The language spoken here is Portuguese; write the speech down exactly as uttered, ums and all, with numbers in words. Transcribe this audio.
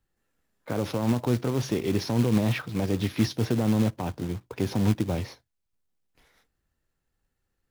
Cara, eu vou falar uma coisa pra você. Eles são domésticos, mas é difícil você dar nome a pato, viu? Porque eles são muito iguais.